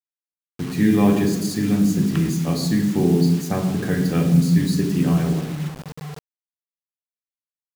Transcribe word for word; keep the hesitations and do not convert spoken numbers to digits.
The two largest Siouxland cities are Sioux Falls, South Dakota and Sioux City, Iowa.